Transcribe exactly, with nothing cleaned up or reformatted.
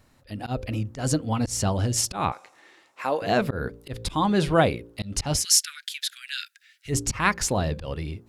and up, and he doesn't want to sell his stock. However, if Tom is right and Tesla stock keeps going up, his tax liability